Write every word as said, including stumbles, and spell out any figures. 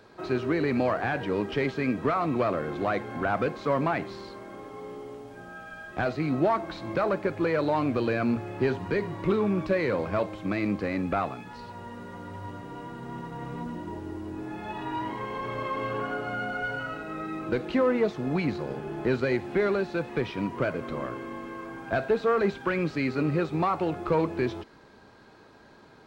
is really more agile chasing ground dwellers like rabbits or mice. As he walks delicately along the limb, his big plume tail helps maintain balance. The curious weasel is a fearless, efficient predator. At this early spring season, his mottled coat is